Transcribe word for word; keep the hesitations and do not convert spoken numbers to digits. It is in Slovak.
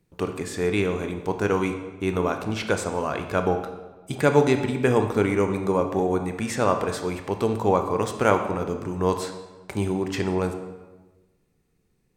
Autorke série o Harrym Potterovi, jej nová knižka sa volá Ikabog. Ikabog je príbehom, ktorý Rowlingová pôvodne písala pre svojich potomkov ako rozprávku na dobrú noc. Knihu určenú len